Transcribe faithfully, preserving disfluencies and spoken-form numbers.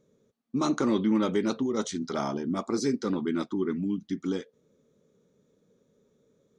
Mancano di una venatura centrale, ma presentano venature multiple